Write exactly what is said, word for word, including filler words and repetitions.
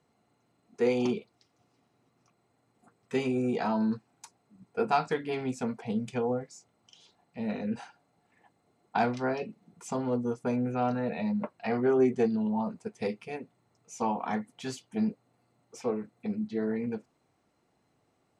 they they um the doctor gave me some painkillers, and I've read some of the things on it, and I really didn't want to take it, so I've just been sort of enduring the